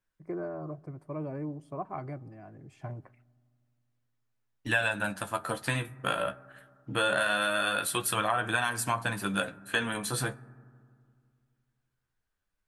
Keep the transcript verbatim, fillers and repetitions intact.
كده رحت متفرج عليه والصراحة عجبني يعني مش هنكر. لا لا، ده انت فكرتني ب ب آه، صوت بالعربي ده، انا عايز اسمعه تاني صدقني، فيلم مسلسل.